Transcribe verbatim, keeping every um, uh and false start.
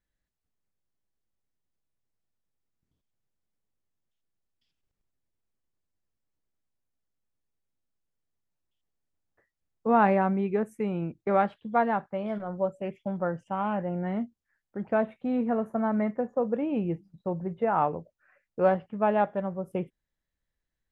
Uai, amiga, assim, eu acho que vale a pena vocês conversarem, né? Porque eu acho que relacionamento é sobre isso, sobre diálogo. Eu acho que vale a pena vocês